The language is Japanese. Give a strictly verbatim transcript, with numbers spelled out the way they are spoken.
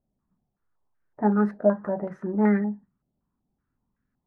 楽しかったですね。